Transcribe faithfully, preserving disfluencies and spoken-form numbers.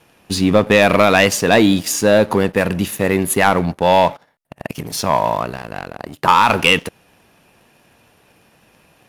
per la S e la X, come per differenziare un po', eh, che ne so, la, la, la, il target.